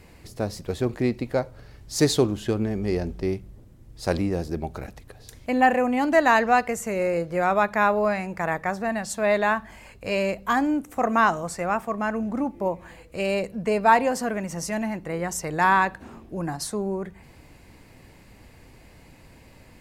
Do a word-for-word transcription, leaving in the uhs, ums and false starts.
esta situación crítica se solucione mediante salidas democráticas. En la reunión del ALBA que se llevaba a cabo en Caracas, Venezuela, eh, han formado, se va a formar un grupo eh, de varias organizaciones, entre ellas CELAC, UNASUR,